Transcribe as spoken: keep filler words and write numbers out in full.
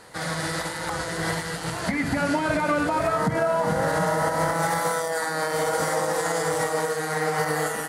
Cristian Muérgano, el más rápido.